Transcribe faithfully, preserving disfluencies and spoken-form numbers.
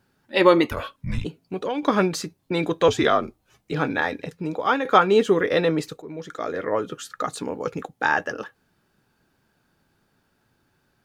Ei voi mitään. Niin. Mutta onkohan sitten niinku tosiaan ihan näin, että niinku ainakaan niin suuri enemmistö kuin musikaalien roolituksesta katsomalla voisi niinku päätellä?